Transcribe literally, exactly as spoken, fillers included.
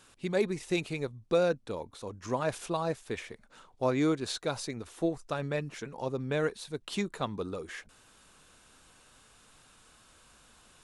He may be thinking of bird dogs or dry fly fishing while you are discussing the fourth dimension or the merits of a cucumber lotion.